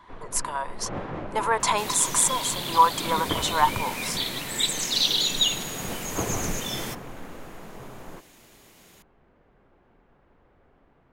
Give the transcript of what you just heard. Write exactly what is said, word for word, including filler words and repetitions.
goes, never attained success in the ordeal of Azure Apples.